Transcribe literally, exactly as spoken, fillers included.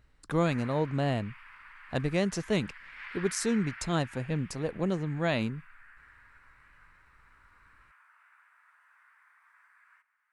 growing an old man, and began to think it would soon be time for him to let one of them reign.